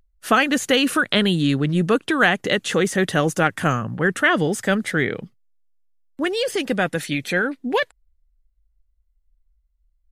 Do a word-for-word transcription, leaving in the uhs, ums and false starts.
Find a stay for any you when you book direct at choice hotels dot com, where travels come true. When you think about the future, what